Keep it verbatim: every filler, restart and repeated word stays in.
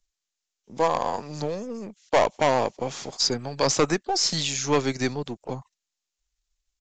Bah non, pas, pas, pas forcément. Bah ça dépend si je joue avec des mods ou quoi.